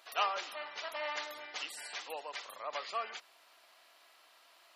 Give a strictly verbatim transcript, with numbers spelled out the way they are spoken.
Дай, и снова провожаю.